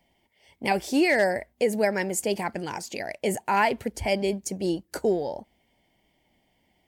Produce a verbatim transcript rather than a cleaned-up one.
Now here is where my mistake happened last year, is I pretended to be cool.